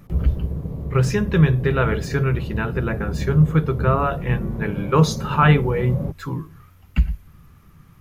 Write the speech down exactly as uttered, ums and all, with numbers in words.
Recientemente la versión original de la canción fue tocada en el Lost Highway Tour.